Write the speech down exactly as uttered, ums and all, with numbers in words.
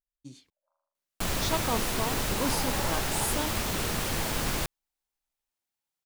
Chaque enfant recevra cinq